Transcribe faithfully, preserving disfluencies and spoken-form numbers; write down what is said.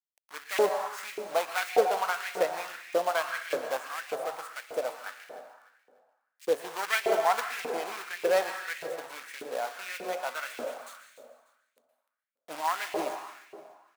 By classical thermodynamics, thermodynamics does not refer to structure of matter. So if you go back to molecular theory, you can derive expressions of these. You have to make other assumptions. In all of these,